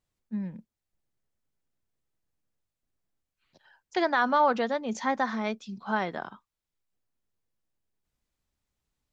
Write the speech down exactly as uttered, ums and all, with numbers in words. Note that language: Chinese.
嗯，这个难吗？我觉得你猜的还挺快的。